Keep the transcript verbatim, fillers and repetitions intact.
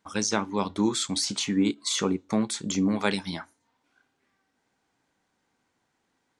réservoirs d'eau sont situés sur les pentes du mont Valérien.